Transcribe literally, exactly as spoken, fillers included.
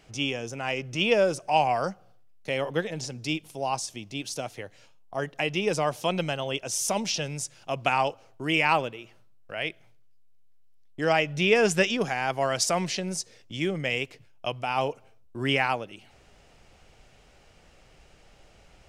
ideas. And ideas are, okay, we're getting into some deep philosophy, deep stuff here. Our ideas are fundamentally assumptions about reality, right? Your ideas that you have are assumptions you make about reality.